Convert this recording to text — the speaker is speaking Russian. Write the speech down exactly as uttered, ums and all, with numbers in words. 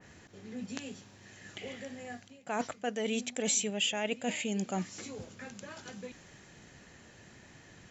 Как подарить красиво шарик афинка.